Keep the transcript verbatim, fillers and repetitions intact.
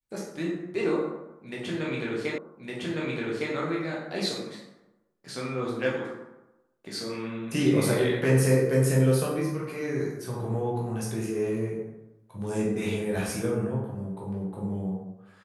Entonces, pe- pero, de hecho, en la mitología, de hecho, en la mitología nórdica hay zombies, que son los Draugr, que son... Sí, o sea, yo eh, pensé, pensé en los zombies porque son como, como una especie de, como de degeneración, ¿no? Como, como, como,